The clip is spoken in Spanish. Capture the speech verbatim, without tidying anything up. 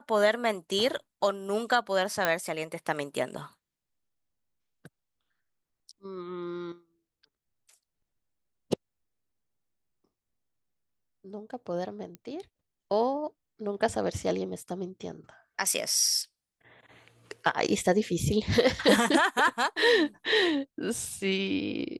poder mentir o nunca poder saber si alguien te está mintiendo? Mm, nunca poder mentir o nunca saber si alguien me está mintiendo. Así es. Ay, está difícil. Sí.